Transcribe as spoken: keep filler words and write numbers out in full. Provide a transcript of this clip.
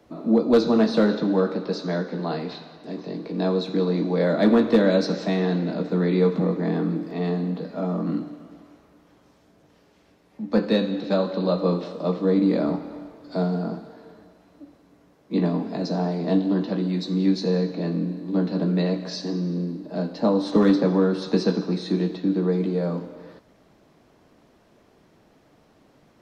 was when I started to work at This American Life, I think, and that was really where I went there as a fan of the radio program, and um, but then developed a love of of radio, uh, you know, as I and learned how to use music and learned how to mix and uh, tell stories that were specifically suited to the radio.